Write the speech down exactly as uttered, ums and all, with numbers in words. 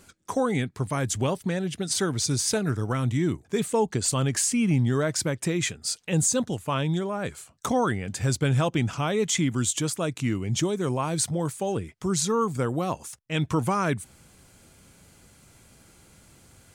Corient provides wealth management services centered around you. They focus on exceeding your expectations and simplifying your life. Corient has been helping high achievers just like you enjoy their lives more fully, preserve their wealth, and provide